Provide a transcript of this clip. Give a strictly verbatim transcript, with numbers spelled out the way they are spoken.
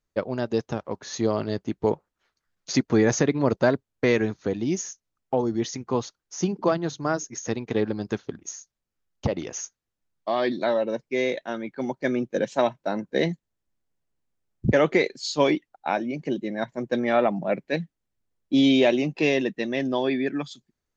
Una de estas opciones, tipo, si pudiera ser inmortal pero infeliz, o vivir cinco, cinco años más y ser increíblemente feliz. ¿Qué harías? Ay, la verdad es que a mí como que me interesa bastante. Creo que soy alguien que le tiene bastante miedo a la muerte y alguien que le teme no vivir lo suficiente